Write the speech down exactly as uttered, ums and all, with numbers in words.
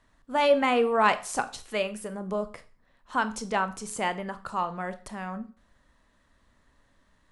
"They may write such things in a book," Humpty Dumpty said in a calmer tone.